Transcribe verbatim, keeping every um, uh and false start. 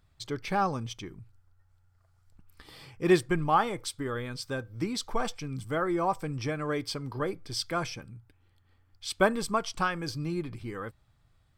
or challenged you. It has been my experience that these questions very often generate some great discussion. Spend as much time as needed here.